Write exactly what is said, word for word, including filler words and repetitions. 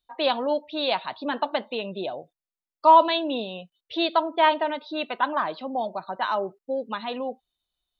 เตียงลูกพี่อะค่ะที่มันต้องเป็นเตียงเดี่ยวก็ไม่มีพี่ต้องแจ้งเจ้าหน้าที่ไปตั้งหลายชั่วโมงกว่าเขาจะเอาฟูกมาให้ลูก